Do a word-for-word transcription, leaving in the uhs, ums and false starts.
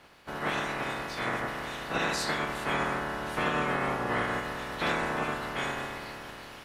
Let's go far, far away.